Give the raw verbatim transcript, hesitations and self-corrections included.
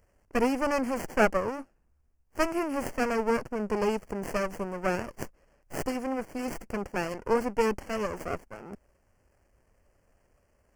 But even in his trouble, thinking his fellow workmen believed themselves in the right, Stephen refused to complain or to build tales of them.